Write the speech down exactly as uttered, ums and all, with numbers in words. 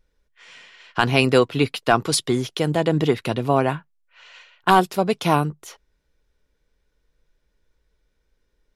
Han hängde upp lyktan på spiken där den brukade vara. Allt var bekant.